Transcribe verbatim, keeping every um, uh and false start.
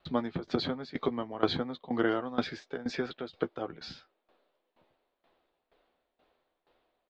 Las manifestaciones y conmemoraciones congregaron asistencias respetables.